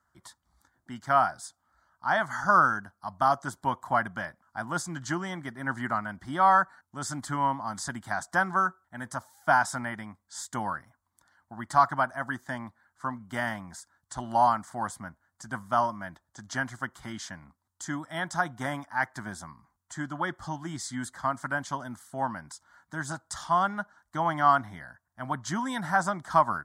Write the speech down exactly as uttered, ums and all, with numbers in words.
because I have heard about this book quite a bit. I listened to Julian get interviewed on N P R, listened to him on CityCast Denver, and it's a fascinating story where we talk about everything from gangs to law enforcement to development to gentrification to anti-gang activism to the way police use confidential informants. There's a ton going on here. And what Julian has uncovered